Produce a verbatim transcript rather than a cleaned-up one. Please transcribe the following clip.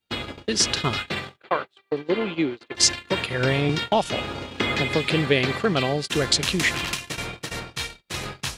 This time, carts were little used except for carrying offal and for conveying criminals to execution.